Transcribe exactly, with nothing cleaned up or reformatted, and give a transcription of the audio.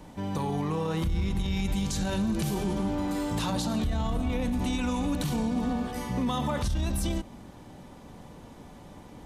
抖落一地的尘土，踏上遥远的路途，满怀痴情。